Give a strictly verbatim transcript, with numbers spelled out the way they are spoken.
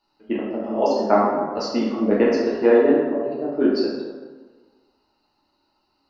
jedoch davon ausgegangen, dass die Konvergenzkriterien noch nicht erfüllt sind.